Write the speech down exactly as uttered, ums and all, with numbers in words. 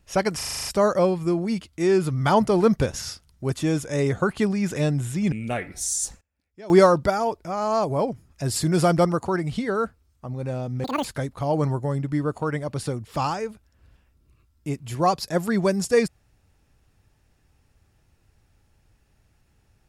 Second star of the week is Mount Olympus, which is a Hercules and Xena. Nice. Yeah, we are about, uh, well, as soon as I'm done recording here, I'm going to make a Skype call when we're going to be recording episode five. It drops every Wednesday.